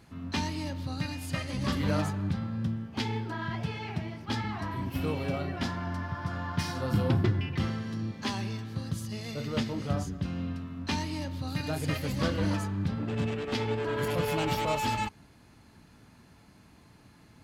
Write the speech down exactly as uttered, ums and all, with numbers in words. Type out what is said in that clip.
Lila. Florian. Oder so. Das über Bunker. Ich danke dir fürs Level. Es ist trotzdem ein Spaß.